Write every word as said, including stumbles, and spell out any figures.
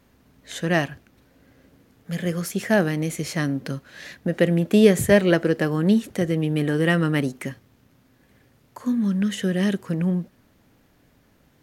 llorar. Me regocijaba en ese llanto, me permitía ser la protagonista de mi melodrama marica. ¿Cómo no llorar con un